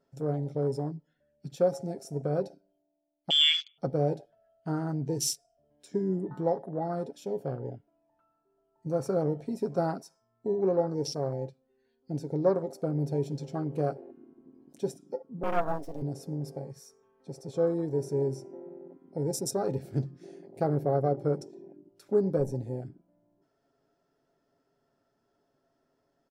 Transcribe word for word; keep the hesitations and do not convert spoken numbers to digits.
throwing clothes on, a chest next to the bed, a bed, and this two block wide shelf area. As I said, I repeated that all along the side and took a lot of experimentation to try and get just what I wanted in a small space. Just to show you, this is, oh, this is slightly different. Cabin five, I put twin beds in here.